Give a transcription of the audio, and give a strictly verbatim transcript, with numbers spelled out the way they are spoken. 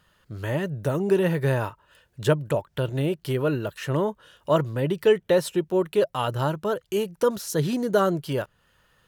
मैं दंग रह गया जब डॉक्टर ने केवल लक्षणों और मेडिकल टेस्ट रिपोर्ट के आधार पर एकदम सही निदान किया।